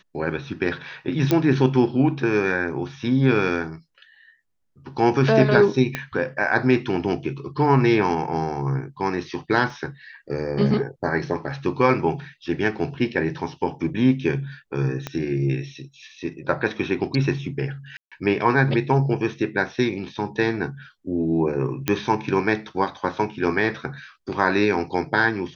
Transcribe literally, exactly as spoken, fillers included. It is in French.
Ouais, bah super. Et ils ont des autoroutes euh, aussi. Euh, quand on veut se Euh, déplacer, que- admettons donc, quand on est en, en- quand on est sur place, euh, mhm. par exemple à Stockholm, bon, j'ai bien compris qu'à les transports publics, euh, c'est, c'est, c'est- d'après ce que j'ai compris, c'est super. Mais en Oui. admettant qu'on veut se déplacer une centaine ou euh, deux cents kilomètres, voire trois cents kilomètres pour aller en campagne ou